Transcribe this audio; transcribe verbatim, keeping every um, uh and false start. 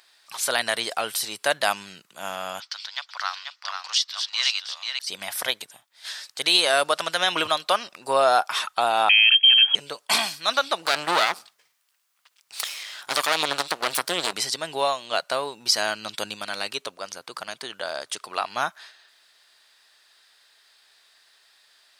selain dari alur cerita dan uh, tentunya perannya Tom Cruise itu sendiri gitu, si Maverick gitu. Jadi uh, buat teman-teman yang belum nonton, gue uh, untuk nonton Top Gun dua atau kalian mau nonton Top Gun satu juga bisa, cuman gue nggak tahu bisa nonton di mana lagi Top Gun satu karena itu udah cukup lama.